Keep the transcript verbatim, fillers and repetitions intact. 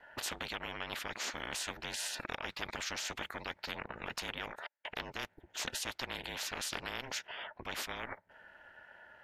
also becoming manufacturers of this high temperature superconducting material, and that certainly gives us an edge by far